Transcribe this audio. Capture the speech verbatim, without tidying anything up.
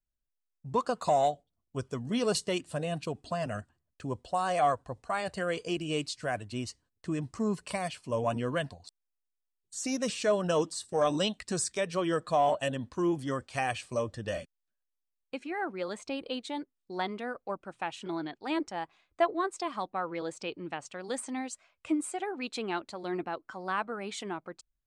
Book a call with the Real Estate Financial Planner to apply our proprietary eighty-eight strategies to improve cash flow on your rentals. See the show notes for a link to schedule your call and improve your cash flow today. If you're a real estate agent, lender, or professional in Atlanta that wants to help our real estate investor listeners, consider reaching out to learn about collaboration opportunities.